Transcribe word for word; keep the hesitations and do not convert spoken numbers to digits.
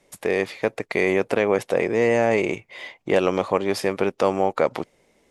Este, fíjate que yo traigo esta idea y, y a lo mejor yo siempre tomo capuchino